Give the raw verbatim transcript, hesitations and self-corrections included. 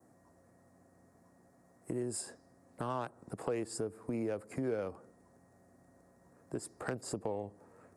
It is not the place of we of Q O. This principle